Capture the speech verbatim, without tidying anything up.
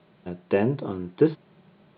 a dent on this